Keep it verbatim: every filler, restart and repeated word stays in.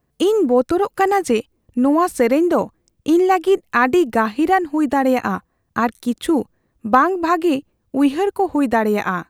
ᱤᱧ ᱵᱚᱛᱚᱨᱚᱜ ᱠᱟᱱᱟ ᱡᱮ ᱱᱚᱶᱟ ᱥᱮᱨᱮᱧ ᱫᱚ ᱤᱧ ᱞᱟᱹᱜᱤᱫ ᱟᱹᱰᱤ ᱜᱟᱹᱦᱤᱨᱟᱱ ᱦᱩᱭ ᱫᱟᱲᱮᱭᱟᱜᱼᱟ ᱟᱨ ᱠᱤᱪᱷᱩ ᱵᱟᱝ ᱵᱷᱟᱜᱮ ᱩᱭᱦᱟᱹᱨ ᱠᱚ ᱦᱩᱭ ᱫᱟᱲᱮᱭᱟᱜᱼᱟ ᱾